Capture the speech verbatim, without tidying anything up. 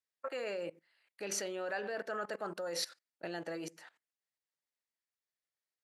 que, que el señor Alberto no te contó eso en la entrevista.